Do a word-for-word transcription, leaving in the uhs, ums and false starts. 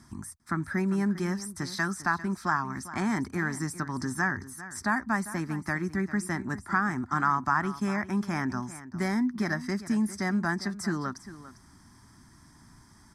From premium gifts to show-stopping flowers and irresistible desserts, start by saving thirty-three percent with Prime on all body care and candles. Then get a fifteen-stem bunch of tulips.